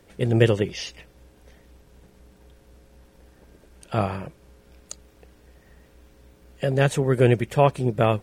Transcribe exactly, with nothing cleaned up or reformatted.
in the Middle East. Uh, and that's what we're going to be talking about